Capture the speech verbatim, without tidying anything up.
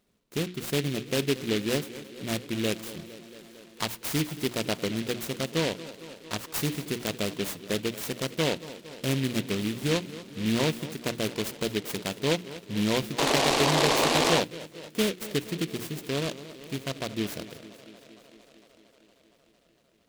και τους έδινε πέντε επιλογές να επιλέξουν. Αυξήθηκε κατά πενήντα τοις εκατό, αυξήθηκε κατά είκοσι πέντε τοις εκατό, έμεινε το ίδιο, μειώθηκε κατά είκοσι πέντε τοις εκατό, μειώθηκε κατά πενήντα τοις εκατό. Και σκεφτείτε κι εσείς τώρα τι θα απαντήσατε.